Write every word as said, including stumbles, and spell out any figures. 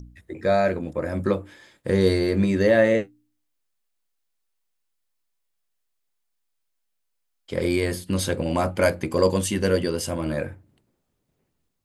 explicar, como por ejemplo, eh, mi idea es que ahí es, no sé, como más práctico, lo considero yo de esa manera.